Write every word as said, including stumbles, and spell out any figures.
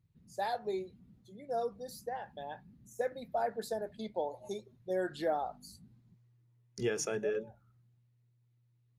Sadly, do you know this stat, Matt? seventy-five percent of people hate their jobs. Yes, I did.